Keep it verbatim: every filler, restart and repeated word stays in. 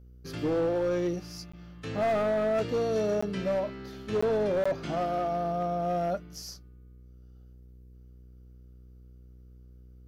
Boys, harden not your hearts.